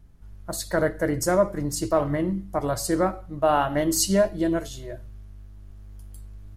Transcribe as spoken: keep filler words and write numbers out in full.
Es caracteritzava principalment per la seva vehemència i energia.